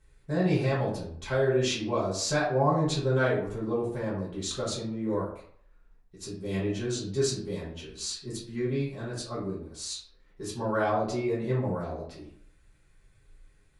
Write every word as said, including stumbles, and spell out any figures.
Annie Hamilton, tired as she was, sat long into the night with her little family discussing New York, its advantages and disadvantages, its beauty and its ugliness, its morality and immorality.